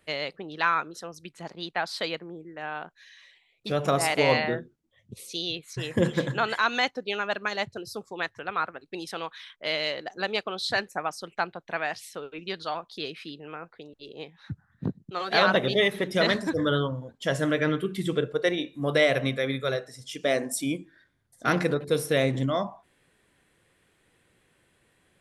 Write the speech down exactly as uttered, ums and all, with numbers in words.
E quindi là mi sono sbizzarrita a scegliermi il, il C'è la potere. squad. Sì, sì. Non, ammetto di non aver mai letto nessun fumetto della Marvel, quindi sono, eh, la, la mia conoscenza va soltanto attraverso i videogiochi e i film, quindi non Eh, vabbè, che odiarmi. poi effettivamente sembrano, cioè sembra che hanno tutti i superpoteri moderni, tra virgolette, se ci pensi, Sì. anche Doctor Strange, no?